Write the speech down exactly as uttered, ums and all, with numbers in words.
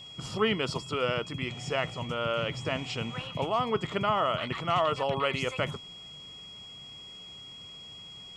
three missiles to uh, to be exact on the extension, along with the Kanara, and the Kanara is already effective.